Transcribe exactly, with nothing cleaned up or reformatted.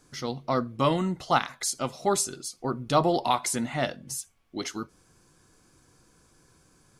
are bone plaques of horses or double oxen heads, which were